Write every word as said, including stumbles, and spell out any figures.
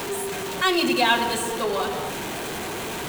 I need to get out of this store.